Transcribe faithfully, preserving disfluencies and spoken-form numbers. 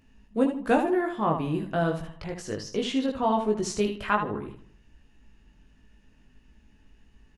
When Governor Hobby of Texas issues a call for the state cavalry,